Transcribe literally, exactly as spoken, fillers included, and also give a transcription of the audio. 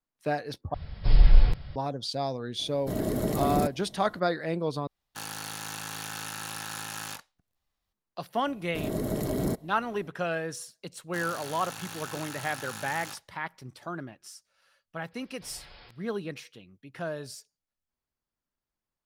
that is probably a lot of salaries. So uh, just talk about your angles on a fun game, not only because it's where a lot of people are going to have their bags packed in tournaments, but I think it's really interesting because